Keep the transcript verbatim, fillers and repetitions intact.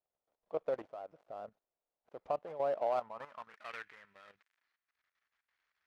Go thirty-five this time. They're punting away all our money on the other game modes.